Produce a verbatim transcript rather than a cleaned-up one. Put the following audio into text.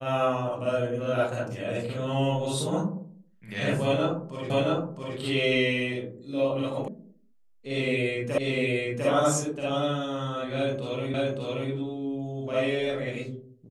Para las cantidades que uno consuma. Es Ya. bueno, porque, bueno, porque lo- los componentes eh, te, eh, te van a, hacer- te van a ayudar en todo lo que, en todo lo que tú vayas a requerir.